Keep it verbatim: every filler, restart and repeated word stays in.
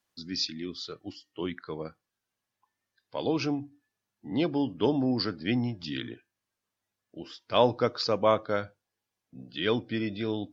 — взвеселился у Стойкова. Положим, не был дома уже две недели. Устал, как собака, дел переделал